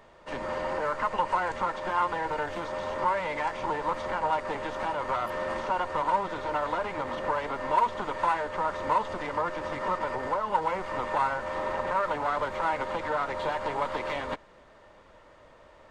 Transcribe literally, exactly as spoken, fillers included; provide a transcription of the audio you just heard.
There are a couple of fire trucks down there that are just spraying. Actually, it looks kind of like they've just kind of uh, set up the hoses and are letting them spray, but most of the fire trucks, most of the emergency equipment are well away from the fire, apparently while they're trying to figure out exactly what they can do.